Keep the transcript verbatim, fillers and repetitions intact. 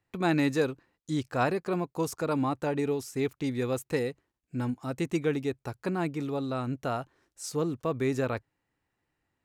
Manager ಈ ಕಾರ್ಯಕ್ರಮಕ್ಕೋಸ್ಕರ ಮಾತಾಡಿರೋ safety ವ್ಯವಸ್ಥೆ ನಮ್ ಅತಿಥಿಗಳಿಗೆ ತಕ್ಕನಾಗಿಲ್ವಲ ಅಂತ ಸ್ವಲ್ಪ ಬೇಜಾರಾಗ್ತಿದೆ.